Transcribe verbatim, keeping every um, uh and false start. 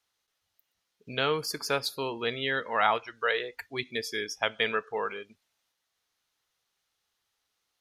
No successful linear or algebraic weaknesses have been reported.